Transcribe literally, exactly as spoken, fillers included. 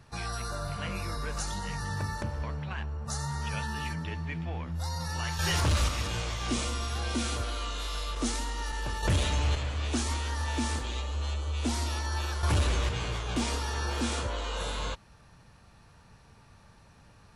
Music, play your rhythm stick or clap, just as you did before, like this.